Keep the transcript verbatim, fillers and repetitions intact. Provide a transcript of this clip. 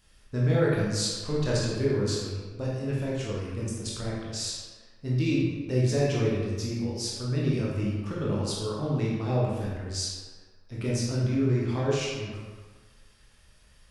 The Americans protested vigorously, but ineffectually, against this practice. Indeed, they exaggerated its evils, for many of the criminals were only mild offenders against unduly harsh and